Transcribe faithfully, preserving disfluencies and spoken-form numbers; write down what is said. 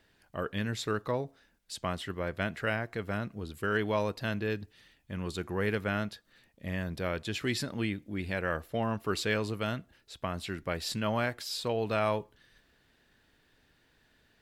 Our Inner Circle, sponsored by Ventrac event, was very well attended and was a great event. And uh, just recently, we had our Forum for Sales event, sponsored by SnowX, sold out.